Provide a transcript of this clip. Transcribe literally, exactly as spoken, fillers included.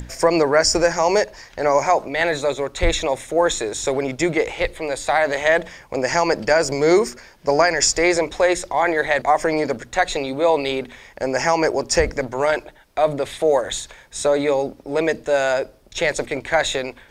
from the rest of the helmet, and it'll help manage those rotational forces. So when you do get hit from the side of the head, when the helmet does move, the liner stays in place on your head, offering you the protection you will need, and the helmet will take the brunt of the force. So you'll limit the chance of concussion